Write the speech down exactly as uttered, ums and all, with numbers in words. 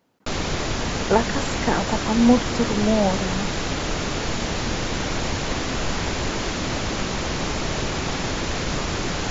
La cascata fa molto rumore.